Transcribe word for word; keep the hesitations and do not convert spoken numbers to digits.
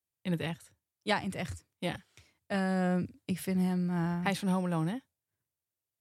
In het echt? Ja, in het echt. Ja. Uh, ik vind hem... Uh... Hij is van Home Alone, hè?